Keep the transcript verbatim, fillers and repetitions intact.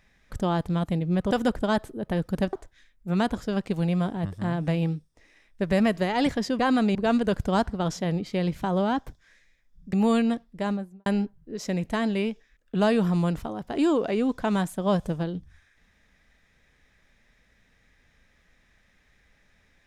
דוקטורט, אמרתי, אני באמת טוב דוקטורט, אתה כותב, ומה אתה חושב הכיוונים הבאים? ובאמת, והיה לי חשוב גם, גם בדוקטורט כבר שיהיה לי פולו-אפ, דימון, גם הזמן שניתן לי, לא היו המון פולו-אפ, היו, היו כמה עשרות, אבל...